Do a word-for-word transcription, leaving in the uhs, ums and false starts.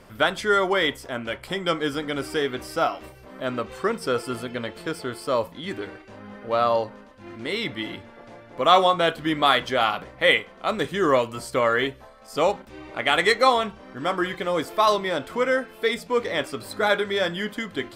Venture awaits, and the kingdom isn't gonna save itself. And the princess isn't gonna kiss herself either. Well, maybe. But I want that to be my job. Hey, I'm the hero of the story. So, I gotta get going. Remember, you can always follow me on Twitter, Facebook, and subscribe to me on YouTube to